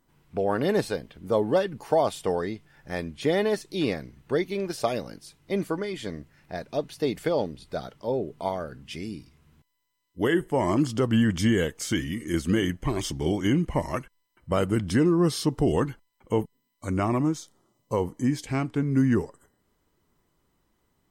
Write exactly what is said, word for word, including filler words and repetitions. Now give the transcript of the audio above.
Born Innocent, The Red Cross Story, and Janice Ian, Breaking the Silence. Information at upstate films dot org. Wave Farms W G X C is made possible in part by the generous support of Anonymous of East Hampton, New York.